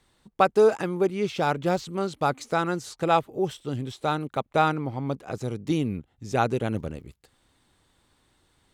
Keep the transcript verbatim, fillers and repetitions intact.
پتہٕ امہِ ؤرۍ شارجہَس منٛز پٲکِستانس خٕلاف اوس نہٕ ہندوستٲنۍ کپتان محمد اظہر الدین زیادٕ رنہٕ بنٲوِتھ۔